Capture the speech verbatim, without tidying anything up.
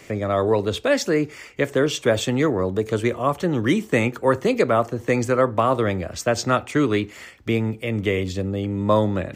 in our world, especially if there's stress in your world, because we often rethink or think about the things that are bothering us. That's not truly being engaged in the moment.